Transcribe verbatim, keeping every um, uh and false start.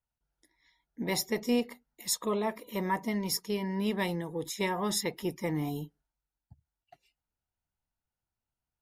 Bestetik, eskolak ematen nizkien ni baino gutxiago zekitenei.